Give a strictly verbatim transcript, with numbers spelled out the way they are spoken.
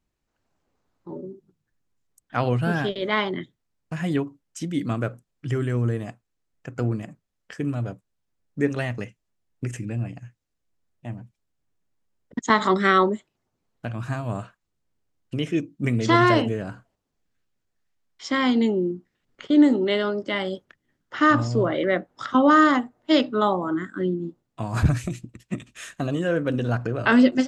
โอ้เอาถ้าโอเคได้นะถ้าให้ยกจิบิมาแบบเร็วๆเลยเนี่ยการ์ตูนเนี่ยขึ้นมาแบบเรื่องแรกเลยนึกถึงเรื่องอะไรอ่ะแอมภาษาของฮาวไหมแต่ของห้าวเหรออันนี้คือหนึ่งในดใช่วงใจเลยเหรอใช่หนึ่งที่หนึ่งในดวงใจภาอ๋อพสวยแบบเขาว่าพระเอกหล่อนะเอาดีอ๋ออันนั้นนี่จะเป็นประเด็นหลักหรือเปล่าๆเอาไม่ใช่ไม่